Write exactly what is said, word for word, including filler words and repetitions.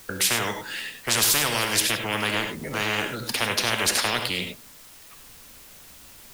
too. Because you'll see a lot of these people when they get, they get kind of tagged as cocky.